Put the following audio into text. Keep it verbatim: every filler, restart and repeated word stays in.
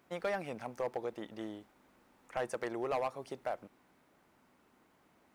นี่ก็ยังเห็นทำตัวปกติดีใครจะไปรู้เราว่าเขาคิดแบบ